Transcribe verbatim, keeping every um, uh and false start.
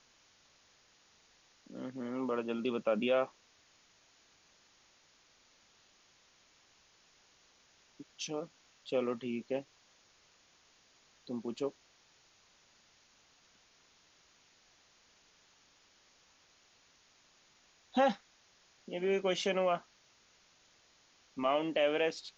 हम्म बड़ा जल्दी बता दिया। अच्छा, चलो ठीक है, तुम पूछो। है, ये भी क्वेश्चन हुआ? Mount Everest.